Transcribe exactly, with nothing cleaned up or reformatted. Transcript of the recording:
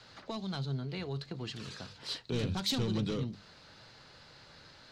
복구하고 나섰는데 어떻게 보십니까? 네, 예, 박시영 부대표님.